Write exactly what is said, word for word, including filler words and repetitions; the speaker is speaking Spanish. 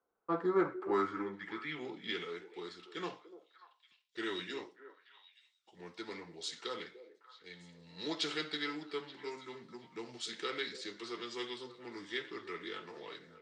A que ver puede ser un indicativo y a la vez puede ser que no. Creo yo. Como el tema de los musicales. Hay mucha gente que le gustan los, los, los, los musicales y siempre se ha pensado que son como los gays, pero en realidad no. Hay